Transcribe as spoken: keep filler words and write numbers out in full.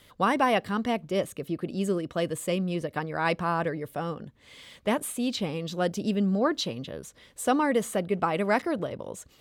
Why buy a compact disc if you could easily play the same music on your iPod or your phone? That sea change led to even more changes. Some artists said goodbye to record labels.